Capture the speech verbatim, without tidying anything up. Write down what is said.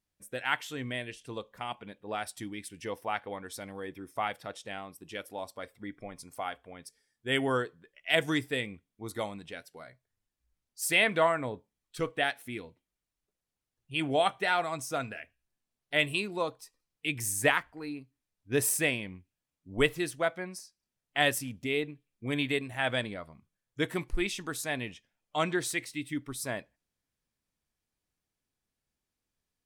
that actually managed to look competent the last two weeks with Joe Flacco under center, where he threw five touchdowns. The Jets lost by three points and five points. They were, everything was going the Jets' way. Sam Darnold took that field. He walked out on Sunday, and he looked exactly the same with his weapons as he did when he didn't have any of them. The completion percentage under sixty-two percent.